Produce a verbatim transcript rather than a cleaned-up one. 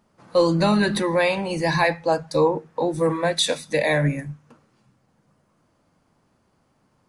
Although the terrain is a high plateau over much of the area.